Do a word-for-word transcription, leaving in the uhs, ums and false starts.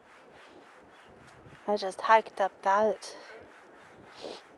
I just hiked up that.